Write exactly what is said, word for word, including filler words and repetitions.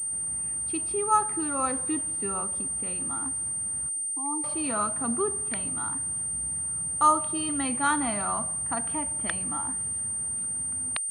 父は黒いスーツを着ています。帽子をかぶっています。大きいメガネをかけています。